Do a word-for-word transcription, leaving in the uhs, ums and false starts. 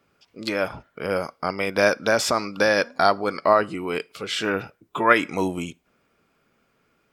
Yeah, yeah. I mean that that's something that I wouldn't argue with for sure. Great movie.